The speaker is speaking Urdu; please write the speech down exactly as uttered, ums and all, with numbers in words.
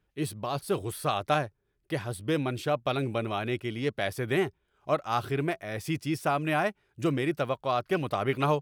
اس بات سے غصہ آتا ہے کہ حسبِ منشاء پلنگ بنوانے کے لیے پیسے دیں اور آخر میں ایسی چیز سامنے آئے جو میری توقعات کے مطابق نہ ہو۔